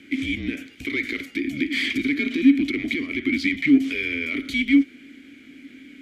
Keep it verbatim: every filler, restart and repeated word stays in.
in tre cartelle. Le tre cartelle potremmo chiamarle per esempio eh, archivio,